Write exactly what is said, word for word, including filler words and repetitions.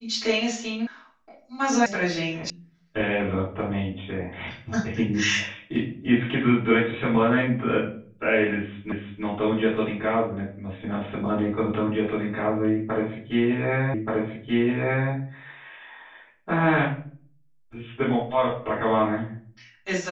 gente tem, assim, umas horas pra gente. É, exatamente. É. E, e- isso que du- durante a semana ainda, é, eles, eles não estão o dia todo em casa, né? Mas final de semana aí, quando estão o dia todo em casa, aí parece que é, parece que é, ah, isso demora para acabar, né?